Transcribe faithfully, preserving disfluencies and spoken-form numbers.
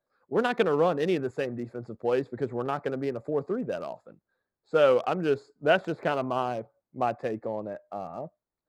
we're not going to run any of the same defensive plays because we're not going to be in a four three that often. So I'm just, that's just kind of my, my take on it. Uh,